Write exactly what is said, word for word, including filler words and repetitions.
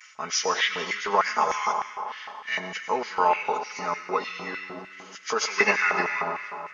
unfortunately, you're right now. And overall, you know, what you, first of all, we didn't have anyone